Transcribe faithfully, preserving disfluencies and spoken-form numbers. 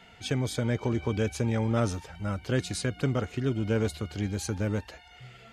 Ćemo se nekoliko decenija unazad, na treći septembar hiljadu devetsto trideset devete.